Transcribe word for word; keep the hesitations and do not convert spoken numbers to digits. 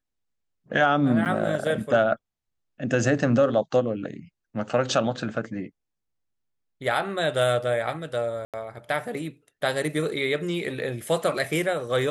إيه يا انا يا عم عم آه، زي الفل. انت انت زهقت من دوري الابطال ولا ايه؟ ما اتفرجتش على الماتش اللي فات ليه؟ يا عم ده ده يا عم ده بتاع غريب بتاع غريب يا يا ابني ال- الفترة الأخيرة